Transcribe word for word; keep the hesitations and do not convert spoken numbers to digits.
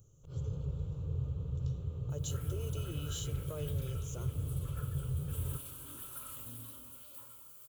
а четыре ищет больница.